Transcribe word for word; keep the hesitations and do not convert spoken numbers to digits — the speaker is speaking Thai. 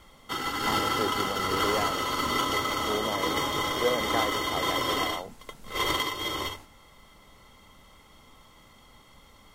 เคยกินวันนี้หรือยังรู้ไหมเรื่องกลายเป็นข่าวใหญ่ไปแล้ว